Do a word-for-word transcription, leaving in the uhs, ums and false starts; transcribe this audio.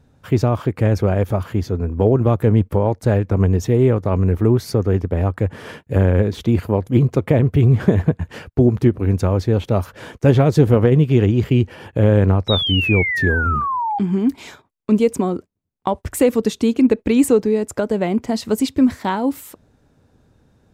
Sachen gegeben, so einfach in so einen Wohnwagen mit Vorzelt an einem See oder an einem Fluss oder in den Bergen. Äh, Stichwort Wintercamping boomt übrigens auch sehr stark. Das ist also für wenige Reiche äh, eine attraktive Option. Mhm. Und jetzt mal, abgesehen von den steigenden Preisen, die du jetzt gerade erwähnt hast, was ist beim Kauf